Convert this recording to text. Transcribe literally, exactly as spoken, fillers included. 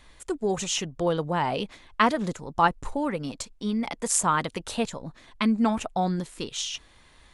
The water should boil away. Add a little by pouring it in at the side of the kettle and not on the fish.